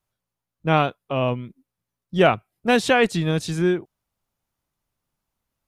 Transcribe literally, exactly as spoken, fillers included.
那嗯 ，Yeah， 那下一集呢，其实